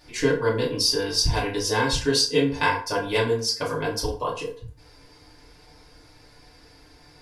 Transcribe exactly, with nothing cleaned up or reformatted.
Patriot remittances had a disastrous impact on Yemen's governmental budget.